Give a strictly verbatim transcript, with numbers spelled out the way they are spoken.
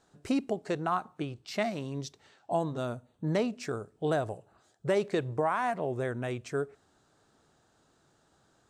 People could not be changed on the nature level. They could bridle their nature.